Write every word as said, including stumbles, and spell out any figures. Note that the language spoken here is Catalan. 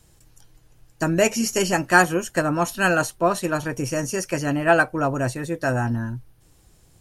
També existeixen casos que demostren les pors i les reticències que genera la col·laboració ciutadana.